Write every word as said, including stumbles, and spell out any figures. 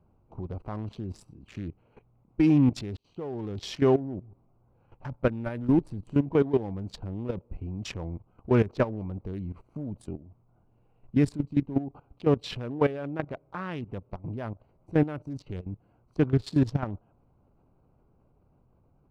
苦的方式死去，并且受了羞辱。他本来如此尊贵，为我们成了贫穷，为了叫我们得以富足。耶稣基督就成为了那个爱的榜样。在那之前，这个世上